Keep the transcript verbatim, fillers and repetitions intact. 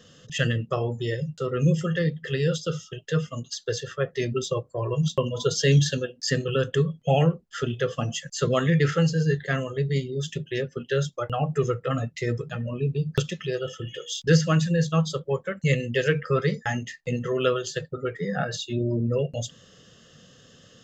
In Power B I, the remove filter, it clears the filter from the specified tables or columns, almost the same similar similar to all filter functions. So only difference is it can only be used to clear filters, but not to return a table. It can only be used to clear the filters. This function is not supported in direct query and in row level security, as you know most.